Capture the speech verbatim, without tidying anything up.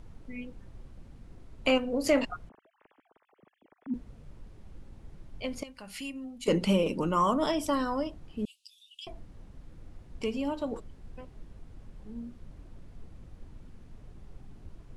Đấy. Em cũng xem em xem cả phim chuyển thể của nó nữa hay sao ấy thì Tiếng Chim Hót trong bụi. Ừ.